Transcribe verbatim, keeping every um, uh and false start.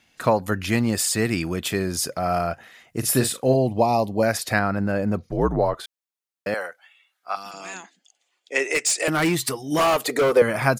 called Virginia City, which is uh, it's this old Wild West town, and the and the boardwalks there. Um, wow. It, it's and I used to love to go there. It had